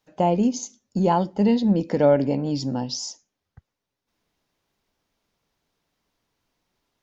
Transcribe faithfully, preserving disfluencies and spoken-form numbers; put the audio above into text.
bacteris i altres microorganismes.